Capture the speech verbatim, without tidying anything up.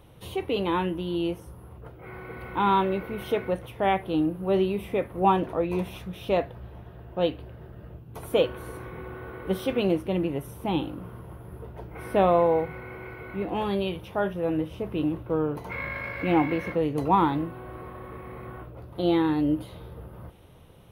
shipping on these, um, if you ship with tracking, whether you ship one or you sh ship like six, the shipping is going to be the same. So you only need to charge them the shipping for, you know, basically the one. And